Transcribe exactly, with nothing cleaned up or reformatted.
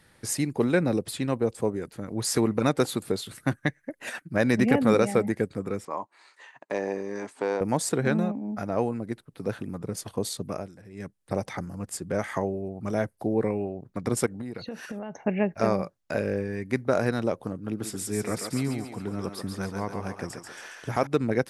السين كلنا لابسين ابيض في ابيض، ف... والس- والبنات اسود في اسود. مع ان دي كانت بجد مدرسه ودي يعني. كانت مدرسه. اه آه، في مصر هنا مم. انا اول ما جيت كنت داخل مدرسه خاصه بقى، اللي هي بثلاث حمامات سباحه وملاعب كوره ومدرسه كبيره. شفت بقى، اتفرجت بقى. اه آه، جيت بقى هنا لا، كنا بنلبس الزي الرسمي وكلنا لابسين زي بعض وهكذا. لحد ما جت